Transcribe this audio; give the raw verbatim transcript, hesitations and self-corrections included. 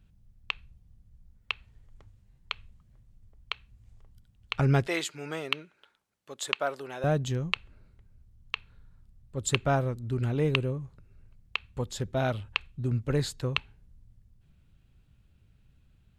El mateix moment pot ser part d'un adagio, pot ser part d'un allegro, pot ser part d'un presto.